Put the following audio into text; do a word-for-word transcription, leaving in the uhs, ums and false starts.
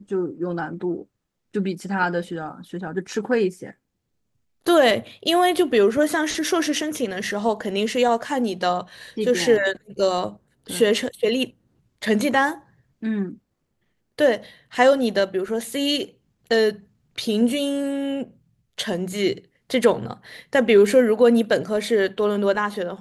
就有难度，就比其他的学校学校就吃亏一些。对，因为就比如说像是硕士申请的时候，肯定是要看你的就是这点那个对，学成学历成绩单，嗯对，还有你的比如说 C 呃平均成绩这种的。但比如说如果你本科是多伦多大学的话，